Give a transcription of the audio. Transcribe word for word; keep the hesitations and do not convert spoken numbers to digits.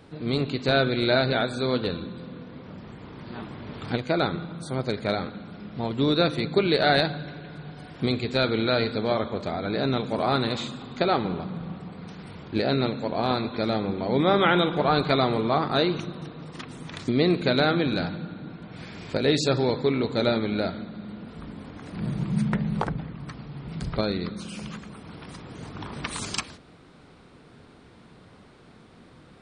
من كتاب الله عز وجل. الكلام، صفة الكلام موجودة في كل آية من كتاب الله تبارك وتعالى، لأن القرآن إيش؟ كلام الله، لأن القرآن كلام الله. وما معنى القرآن كلام الله؟ أي من كلام الله، فليس هو كل كلام الله. طيب،